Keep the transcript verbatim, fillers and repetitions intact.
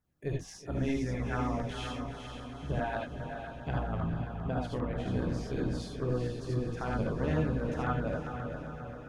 it's amazing how much that um, mass formation is, is related to the time that we're in and the time that